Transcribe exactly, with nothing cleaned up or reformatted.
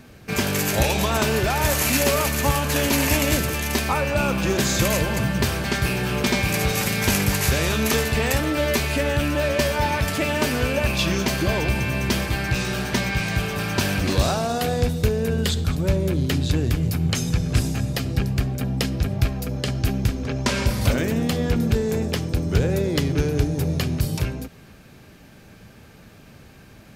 All my life you're haunting me, I loved you so. Candy, candy, candy, I can't let you go. Life is crazy, Candy, baby.